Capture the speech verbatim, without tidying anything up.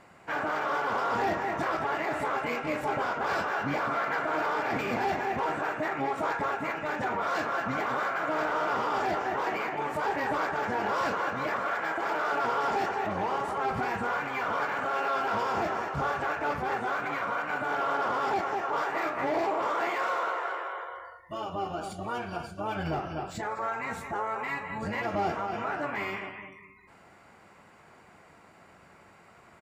जाफर सादिक की सदाकत यहाँ नजर आ रही है। हज़रत मूसा काज़िम का जमाल यहाँ नजर आ रहा है। अली मूसा रिज़ा का जलाल यहाँ नजर आ रहा है। गौस का फैज़ान यहाँ नजर आ रहा है। ख्वाजा का फैज़ान यहाँ नजर आ रहा है। अरे वो आया बाबा बस सुभान अल्लाह सुभान अल्लाह। शमानिस्तान गुल मोहम्मद में